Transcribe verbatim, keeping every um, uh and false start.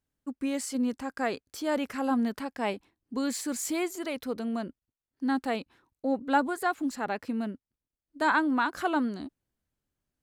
U P S सिनि थाखाय थियारि खालामनो थाखाय बोसोरसे जिरायथ'दोंमोन, नाथाय अब्लाबो जाफुंसाराखैमोन। दा आं मा खालामनो?